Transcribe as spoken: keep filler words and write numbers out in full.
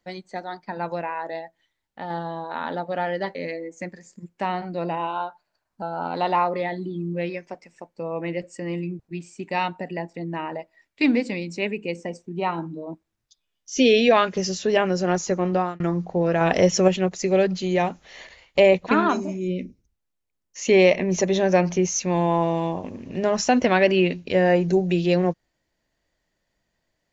ho iniziato anche a lavorare, eh, a lavorare da che sempre sfruttando la, eh, la laurea in lingue. Io infatti ho fatto mediazione linguistica per la triennale. Tu invece mi dicevi che stai studiando. Sì, io anche sto studiando, sono al secondo anno ancora e sto facendo psicologia e Ah, beh, quindi sì, mi sta piacendo tantissimo, nonostante magari eh, i dubbi che uno